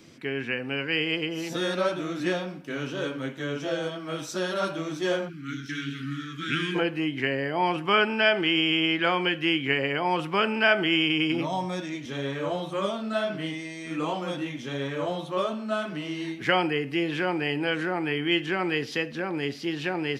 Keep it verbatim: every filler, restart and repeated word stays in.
que j'aimerais. C'est la douzième que j'aime, que j'aime, c'est la douzième que j'aimerais. L'on me dit que j'ai onze bonnes amies, l'on me dit que j'ai onze bonnes amies. L'on me dit que j'ai onze bonnes amies, l'on me dit que j'ai onze bonnes amies. J'en ai dix, j'en ai neuf, j'en ai huit, j'en ai sept, j'en ai six, j'en ai